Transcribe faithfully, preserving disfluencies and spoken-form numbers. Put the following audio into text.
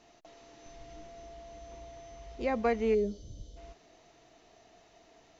Я болею.